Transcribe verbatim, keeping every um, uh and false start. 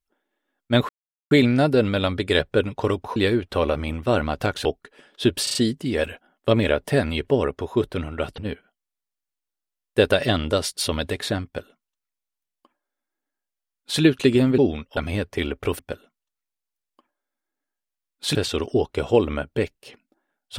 Men skillnaden mellan begreppen korruption, jag uttalar min varma tack, och subsidier var mera tänjbar på sjuttonhundratalet nu. Detta endast som ett exempel. Slutligen vill jag med till profil. Professor Åke Holmbäck,